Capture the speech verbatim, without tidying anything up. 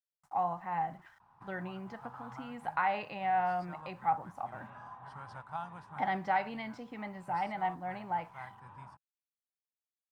all had learning difficulties. I am a problem solver. And I'm diving into human design and I'm learning like